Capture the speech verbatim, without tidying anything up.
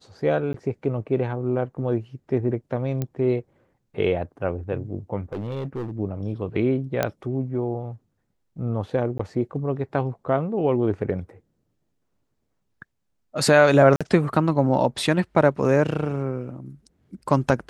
social, si es que no quieres hablar, como dijiste, directamente, eh, a través de algún compañero, algún amigo de ella, tuyo, no sé, algo así, ¿es como lo que estás buscando o algo diferente? O sea, la verdad estoy buscando como opciones para poder contactar